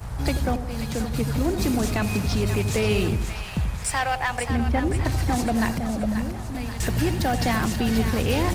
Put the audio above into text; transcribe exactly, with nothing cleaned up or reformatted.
កិច្ចព្រមព្រៀងជនភៀសខ្លួនជាមួយកម្ពុជាទៀតទេសហរដ្ឋអាមេរិកនិងចិនស្ថិតក្នុងដំណាក់កាលនៃសភាពចរចាអំពីនុយក្លេអ៊ែរ